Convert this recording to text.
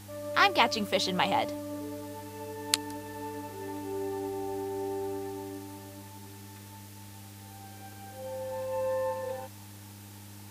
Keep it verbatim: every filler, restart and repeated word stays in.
I'm catching fish in my head.